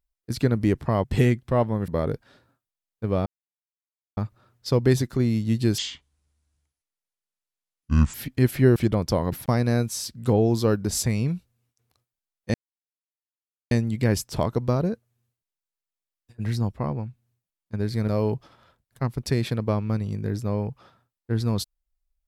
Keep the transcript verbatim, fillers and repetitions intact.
it's going to be a prob- big problem about it. So basically, you just, if, if you're if you don't talk, finance goals are the same, and, and you guys talk about it, and there's no problem, and there's gonna no confrontation about money, and there's no there's no